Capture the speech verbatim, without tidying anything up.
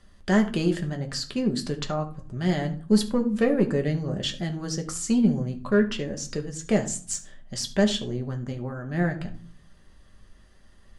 That gave him an excuse to talk with the man, who spoke very good English and was exceedingly courteous to his guests, especially when they were American.